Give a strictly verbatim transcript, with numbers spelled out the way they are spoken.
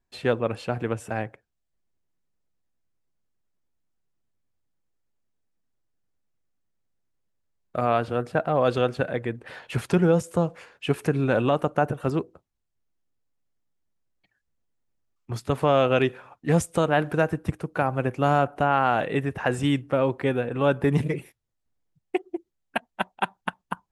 يلا رشح لي بس حاجة. اه اشغال شقة واشغال شقة جدا. شفت له يا اسطى؟ شفت ال- اللقطة بتاعت الخازوق؟ مصطفى غريب. يا اسطى العيال بتاعت التيك توك عملت لها بتاع ايديت حزين بقى وكده اللي هو الدنيا.